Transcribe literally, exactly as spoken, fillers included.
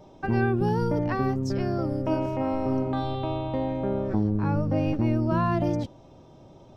On the road I took a fall. Oh baby, what did you